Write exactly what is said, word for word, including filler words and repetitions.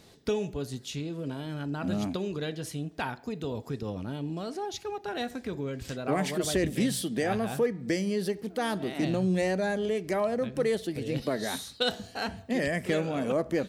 tão positivo, né? Nada não. de tão grande assim. Tá, cuidou, cuidou, né? Mas acho que é uma tarefa que o governo federal... Eu acho que o serviço bem. dela uhum. foi bem executado. O é. que não era legal era o preço que preço. tinha que pagar. É, que era o maior